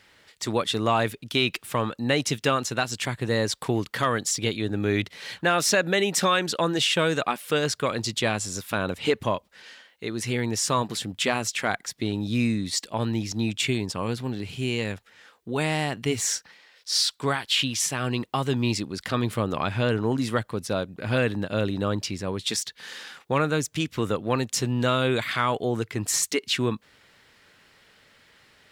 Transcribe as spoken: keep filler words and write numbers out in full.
to watch a live gig from Native Dancer. That's a track of theirs called Currents to get you in the mood. Now, I've said many times on the show that I first got into jazz as a fan of hip-hop. It was hearing the samples from jazz tracks being used on these new tunes. I always wanted to hear where this scratchy sounding other music was coming from that I heard on all these records I heard in the early nineties. I was just one of those people that wanted to know how all the constituent